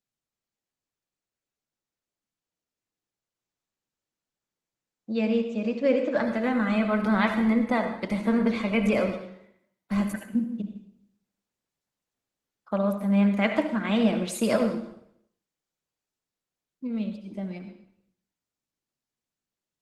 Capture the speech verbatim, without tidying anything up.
يا ريت يا ريت ويا ريت تبقى متابع معايا برضو، انا عارفه ان انت بتهتم بالحاجات دي قوي، فهتساعدني كتير. خلاص تمام، تعبتك معايا، ميرسي قوي. ماشي تمام.